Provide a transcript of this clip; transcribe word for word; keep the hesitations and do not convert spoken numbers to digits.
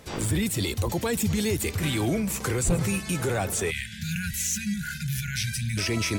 Зрители, покупайте билетик. Триумф красоты и грации. Парад самых обворожительных женщин